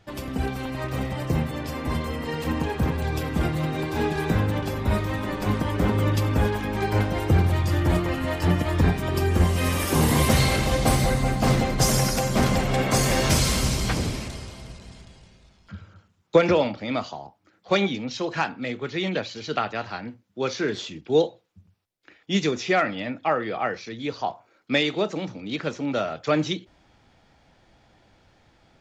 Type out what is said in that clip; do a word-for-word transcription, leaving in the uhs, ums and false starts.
观众朋友们好，欢迎收看美国之音的时事大家谈，我是许波。一九七二年二月二十一号，美国总统尼克松的专机